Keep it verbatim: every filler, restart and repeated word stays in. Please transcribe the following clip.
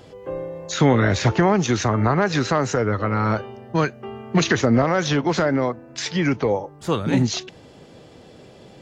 そうね、酒まんじゅうさんななじゅうさんさいだから、も, もしかしたらななじゅうごさいの過ぎるとそうだね。